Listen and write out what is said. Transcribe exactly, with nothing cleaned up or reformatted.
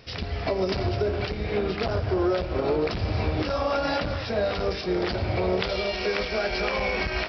I will never let feels like forever. No one ever tells you forever feels like home.